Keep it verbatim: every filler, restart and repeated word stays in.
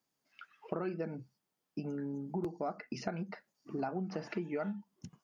Freuden ingurukoak izanik, laguntza eskailuan